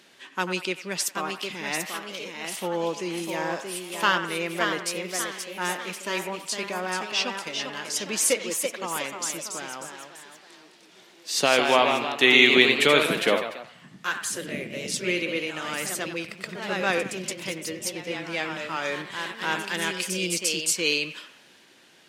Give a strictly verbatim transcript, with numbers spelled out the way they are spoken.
And we give respite we give care, respite care for the, uh, for the uh, family and relatives, family and relatives uh, if they want to go out shopping and that. So we sit with the clients as well. So um, do you enjoy the job? Absolutely, it's really, really nice, and we can promote independence within the own home, um, and our community team